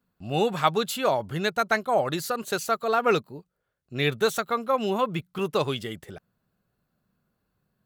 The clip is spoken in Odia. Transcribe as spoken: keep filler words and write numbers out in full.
ମୁଁ ଭାବୁଛି ଅଭିନେତା ତାଙ୍କ ଅଡିସନ୍ ଶେଷ କଲାବେଳକୁ ନିର୍ଦ୍ଦେଶକଙ୍କ ମୁହଁ ବିକୃତ ହୋଇଯାଇଥିଲା।